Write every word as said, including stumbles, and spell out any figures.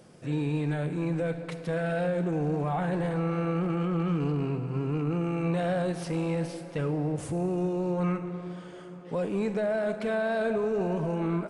الذين إذا اكتالوا على الناس يستوفون وإذا كالوهم